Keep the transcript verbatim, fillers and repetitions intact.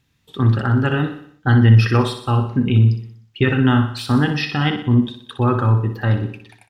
Unter anderem an den Schlossbauten in Pirna-Sonnenstein und Torgau beteiligt.